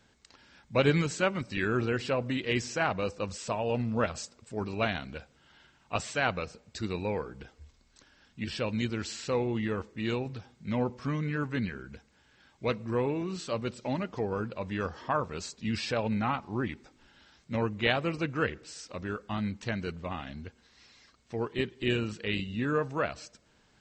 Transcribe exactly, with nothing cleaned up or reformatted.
But in the seventh year there shall be a Sabbath of solemn rest for the land, a Sabbath to the Lord. You shall neither sow your field nor prune your vineyard. What grows of its own accord of your harvest you shall not reap, nor gather the grapes of your untended vine. For it is a year of rest